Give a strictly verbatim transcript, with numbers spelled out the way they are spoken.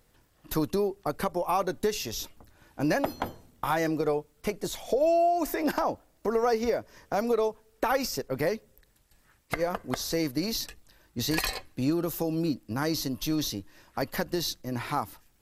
to do a couple other dishes. And then I am going to take this whole thing out, put it right here. I'm going to dice it, okay? Here, we save these. You see, beautiful meat, nice and juicy. I cut this in half.